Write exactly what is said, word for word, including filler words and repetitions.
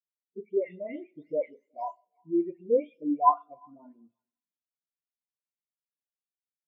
If you had managed to get the stock, you would have made a lot of money.